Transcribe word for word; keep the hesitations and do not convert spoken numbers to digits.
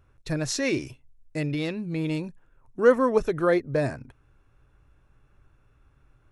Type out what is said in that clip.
Tennessee, Indian, meaning river with a great bend.